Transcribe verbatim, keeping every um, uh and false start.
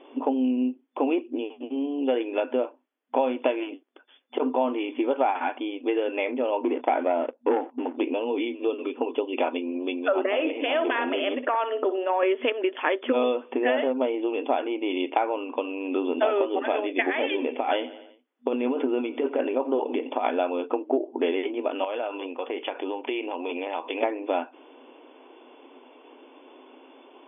không không ít những gia đình là tựa coi, tại vì trông con thì thì vất vả thì bây giờ ném cho nó cái điện thoại và ồ một định nó ngồi im luôn, mình không trông gì cả, mình mình ừ đấy, khéo ba mẹ với con cùng ngồi xem điện thoại chung. Ờ thực ra thôi mày dùng điện thoại đi để, để ta còn còn được dùng điện thoại, ừ, con dùng điện thoại đi thì cũng phải dùng điện thoại ấy. Còn nếu mà thực ra mình tiếp cận đến góc độ điện thoại là một công cụ để, để như bạn nói là mình có thể tra cứu thông tin hoặc mình hay học tiếng Anh và